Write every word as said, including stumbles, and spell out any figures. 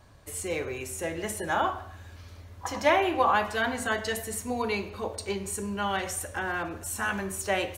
series, so listen up. Today what I've done is I just this morning popped in some nice um, salmon steaks